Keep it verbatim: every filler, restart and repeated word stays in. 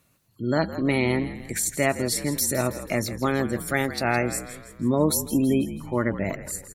Luckman established himself as one of the franchise's most elite quarterbacks.